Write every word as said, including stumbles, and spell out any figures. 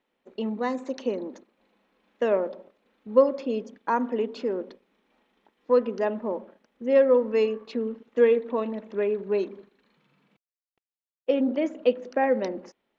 in one second. Third, voltage amplitude. For example, zero volt to three point three volt. In this experiment,